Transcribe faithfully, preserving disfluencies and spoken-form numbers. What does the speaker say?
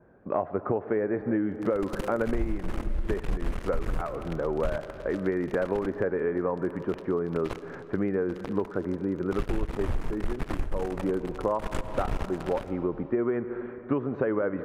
off the cuff here, this news broke, and I mean, this news broke out of nowhere. It really did. I've already said it earlier on, but if you're just joining us, Firmino looks like he's leaving Liverpool. It's his decision. He's told Jurgen Klopp that is what he will be doing. Doesn't say where he's